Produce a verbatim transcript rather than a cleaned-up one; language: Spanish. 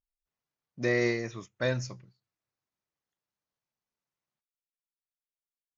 De suspenso, pues.